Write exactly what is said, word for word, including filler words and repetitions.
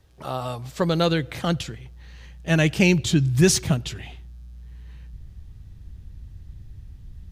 uh, from another country, and I came to this country.